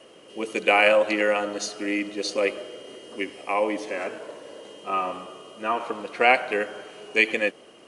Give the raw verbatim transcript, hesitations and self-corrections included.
with the dial here on the screed, just like we've always had. Um, now from the tractor, they can